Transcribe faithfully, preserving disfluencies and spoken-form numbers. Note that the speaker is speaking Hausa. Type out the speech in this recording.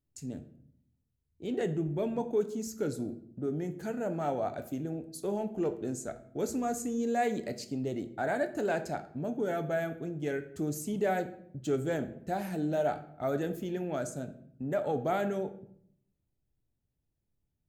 Litinin, inda dubban makoki suka zo domin karramawa a filin tsohon kulob ɗinsa, wasu ma sun yi layi a cikin dare. A ranar Talata, magoya bayan ƙungiyar Torcida Jovem ta hallara a wajen filin wasan na Urbano